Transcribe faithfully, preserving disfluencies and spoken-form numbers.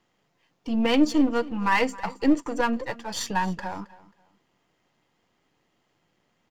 Die Männchen wirken meist auch insgesamt etwas schlanker.